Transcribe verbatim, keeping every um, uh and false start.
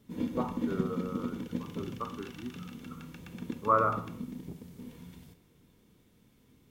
du parc, euh, du parc juif. Voilà.